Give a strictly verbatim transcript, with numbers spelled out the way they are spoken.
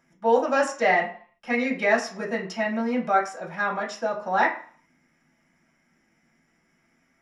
Both of us dead. Can you guess within ten million bucks of how much they'll collect?